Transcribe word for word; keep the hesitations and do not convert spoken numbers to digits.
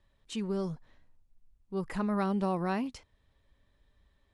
She will... will come around all right?